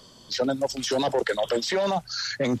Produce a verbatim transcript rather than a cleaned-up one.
No funciona porque no tensiona. En